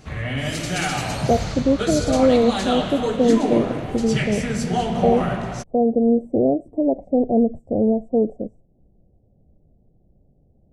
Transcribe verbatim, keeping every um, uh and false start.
The traditional area is houses translated to be Texas Longhorns from the museum's collection and external sources.